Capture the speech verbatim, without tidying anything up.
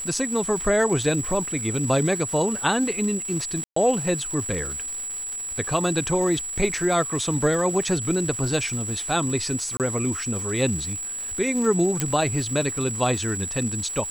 The signal for prayer was then promptly given by megaphone, and in an instant all heads were bared. The Commendatore's patriarchal sombrero, which has been in the possession of his family since the revolution of Rienzi, being removed by his medical adviser in attendance, Doctor